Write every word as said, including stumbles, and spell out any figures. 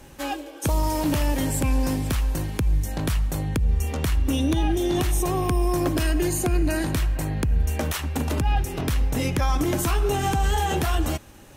They call me Sunday.